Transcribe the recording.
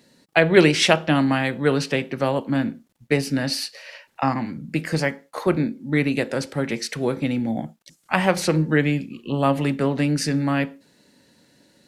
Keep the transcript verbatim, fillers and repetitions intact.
I really shut down my real estate development business um, because I couldn't really get those projects to work anymore. I have some really lovely buildings in my